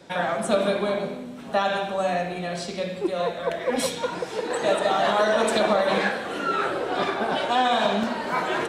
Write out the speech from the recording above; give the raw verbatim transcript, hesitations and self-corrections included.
around, so if it went bad with Glenn, you know, she could be like, all right, let's go party. Um,